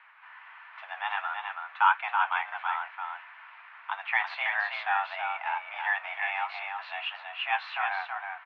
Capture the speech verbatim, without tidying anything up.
to the minimum, minimum, talking on microphone, on the transceiver, so the uh, meter in the A L C position is just sort of, sort of